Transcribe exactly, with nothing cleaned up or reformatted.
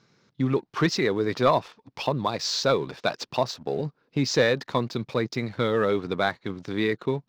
"You look prettier with it off, upon my soul, if that's possible," he said, contemplating her over the back of the vehicle.